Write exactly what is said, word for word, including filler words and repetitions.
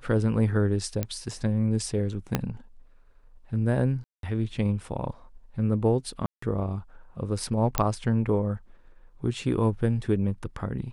presently heard his steps descending the stairs within, and then a heavy chain fall, and the bolts undraw of a small postern door, which he opened to admit the party.